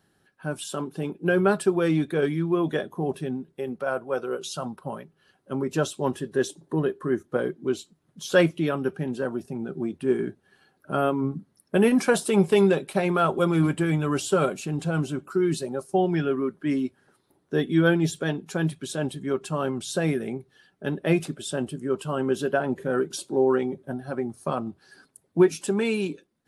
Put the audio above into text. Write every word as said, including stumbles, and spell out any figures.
have something. No matter where you go, you will get caught in, in bad weather at some point. And we just wanted this bulletproof boat. Was safety underpins everything that we do. Um, an interesting thing that came out when we were doing the research in terms of cruising, a formula would be that you only spent twenty percent of your time sailing and eighty percent of your time is at anchor, exploring and having fun, which to me